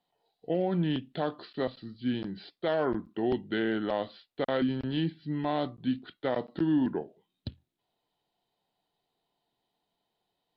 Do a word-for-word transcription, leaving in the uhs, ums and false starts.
Oni taksas ĝin "stārto de la stalinisma diktaturo".